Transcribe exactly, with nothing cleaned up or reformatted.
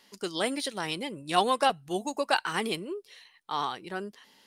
그 랭귀지 라인은 영어가 모국어가 아닌 어 이런